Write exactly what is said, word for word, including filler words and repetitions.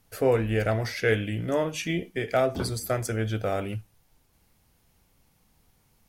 Foglie, ramoscelli, noci e altre sostanze vegetali.